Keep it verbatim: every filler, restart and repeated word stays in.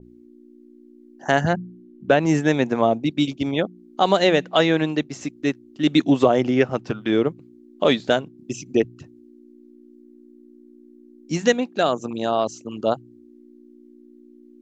Hı hı. Ben izlemedim abi. Bir bilgim yok. Ama evet, ay önünde bisikletli bir uzaylıyı hatırlıyorum. O yüzden bisiklet. İzlemek lazım ya aslında.